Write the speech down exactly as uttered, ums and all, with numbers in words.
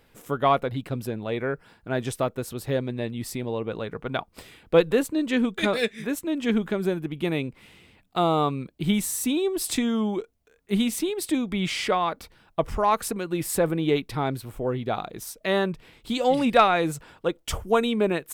forgot that he comes in later, and I just thought this was him, and then you see him a little bit later, but no. But this ninja who com- this ninja who comes in at the beginning, um, he seems to he seems to be shot approximately seventy-eight times before he dies, and he only dies like twenty minutes